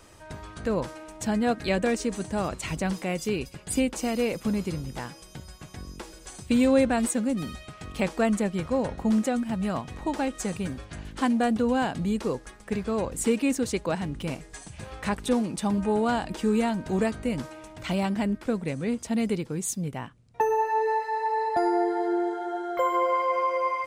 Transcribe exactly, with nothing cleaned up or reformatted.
또 저녁 여덟 시부터 자정까지 세 차례 보내드립니다. 브이오에이 방송은 객관적이고 공정하며 포괄적인 한반도와 미국 그리고 세계 소식과 함께 각종 정보와 교양, 오락 등 다양한 프로그램을 전해드리고 있습니다.